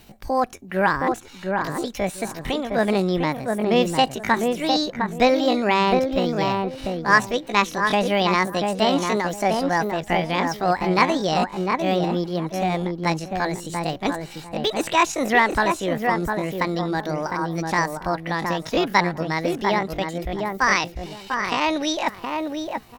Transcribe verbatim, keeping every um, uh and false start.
Port grant to seek to assist pregnant women and new mothers. The move set to cost three billion rand per year. Last week, the National Treasury announced the extension of social welfare programs for another year during the medium-term budget policy statement. There have been discussions around policy reforms and the funding model of the child support grant to include vulnerable mothers beyond twenty twenty-five. Can we